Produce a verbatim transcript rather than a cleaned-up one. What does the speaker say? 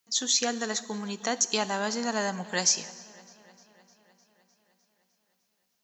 social de les comunitats i a la base de la democràcia.